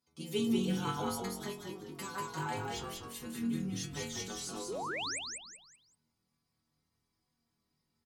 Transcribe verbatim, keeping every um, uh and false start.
die wegen ihrer ausgeprägten Charaktereigenschaften für genügend Sprechstoff sorgen.